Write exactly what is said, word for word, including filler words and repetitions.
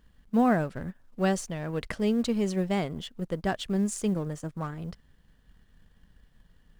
Moreover, Wessner would cling to his revenge with the Dutchman's singleness of mind.